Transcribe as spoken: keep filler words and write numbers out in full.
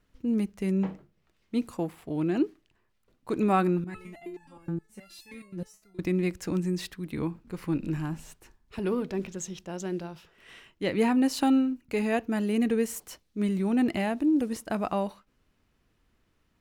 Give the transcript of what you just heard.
mit den Mikrofonen. Guten Morgen, Marlene Engelhorn. Sehr schön, dass du den Weg zu uns ins Studio gefunden hast. Hallo, danke, dass ich da sein darf. Ja, wir haben das schon gehört, Marlene, du bist Millionenerbin, du bist aber auch